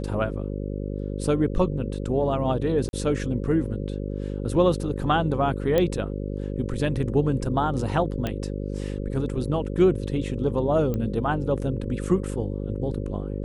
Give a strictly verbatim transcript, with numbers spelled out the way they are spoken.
however, so repugnant to all our ideas of social improvement, as well as to the command of our Creator, who presented woman to man as a helpmate, because it was not good that he should live alone, and demanded of them to be fruitful and multiply.